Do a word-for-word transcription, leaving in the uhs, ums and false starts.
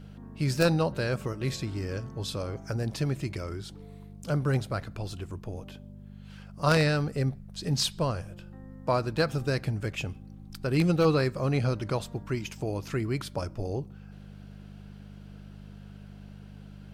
He's then not there for at least a year or so, and then Timothy goes and brings back a positive report. I am im- inspired by the depth of their conviction that even though they've only heard the gospel preached for three weeks by Paul,